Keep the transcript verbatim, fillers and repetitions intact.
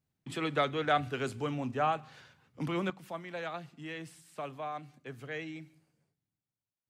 celui de-al doilea război mondial, împreună cu familia ei salva evreii